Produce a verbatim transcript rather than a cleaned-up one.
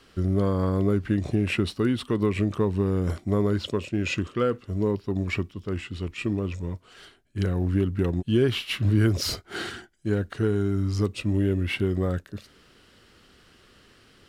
na najpiękniejsze stoisko dożynkowe, na najsmaczniejszy chleb, no to muszę tutaj się zatrzymać, bo ja uwielbiam jeść, więc jak zatrzymujemy się na